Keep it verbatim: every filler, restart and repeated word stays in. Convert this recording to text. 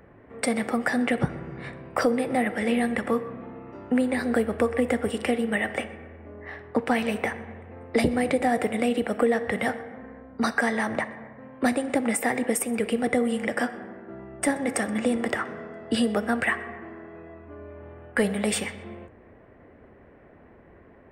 ꯆꯅꯐꯝ ꯈꯪꯗ꯭ꯔꯕ ꯈꯣꯡꯅꯦꯠꯅꯔꯕ ꯂꯩꯔꯥꯡꯗꯕꯨ ꯃꯤꯅ ꯍꯪꯒꯣꯏꯕ ꯄꯣꯛꯂꯣꯏꯗꯕꯒꯤ ꯀꯔꯤ ꯃꯔꯝ ꯂꯩ? ꯎꯄꯥꯏ ꯂꯩꯇ ꯂꯩꯃꯥꯏꯗ ꯇꯥꯗꯨꯅ ꯂꯩꯔꯤꯕ ꯒꯨꯂꯥꯞꯇꯨꯅ ꯃꯀꯥ ꯂꯥꯝꯅ ꯃꯅꯤꯡ ꯇꯝꯅ ꯁꯥꯠꯂꯤꯕꯁꯤꯡꯗꯨꯒꯤ ꯃꯇꯧ ꯌꯦꯡꯂꯒ ꯆꯥꯡꯅ ꯆꯥꯡꯅ ꯂꯦꯟꯕꯗꯣ ꯌꯦꯡꯕ ꯉꯝꯕ꯭ꯔꯥ? ꯀꯩꯅꯣ ꯂꯩꯁꯦ?